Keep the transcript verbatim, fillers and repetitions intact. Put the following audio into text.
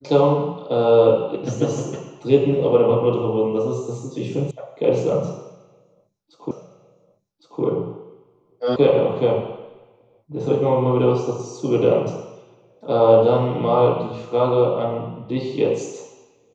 Clown, äh, ist das Treten auf einer Banknote verboten. Das ist, das ist, ich finde, geiles Land. Ist cool. Ist cool. Okay, okay. Jetzt habe ich mal, mal wieder was dazu gelernt. Äh, dann mal die Frage an dich jetzt.